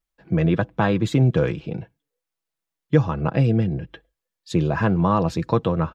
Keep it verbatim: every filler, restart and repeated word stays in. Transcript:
menivät päivisin töihin. Johanna ei mennyt, sillä hän maalasi kotona